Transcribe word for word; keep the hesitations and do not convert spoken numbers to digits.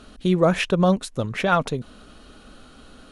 He rushed amongst them, shouting,